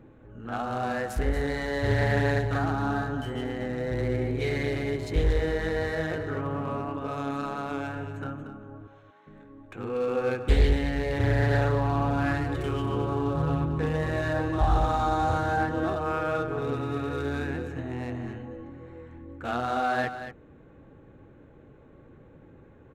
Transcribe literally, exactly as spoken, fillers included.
那些当天一切如果曾特别完就别满而不zen